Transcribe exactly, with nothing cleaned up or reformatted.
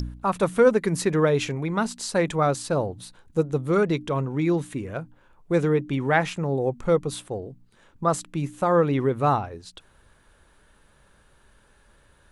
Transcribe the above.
After further consideration, we must say to ourselves that the verdict on real fear, whether it be rational or purposeful, must be thoroughly revised.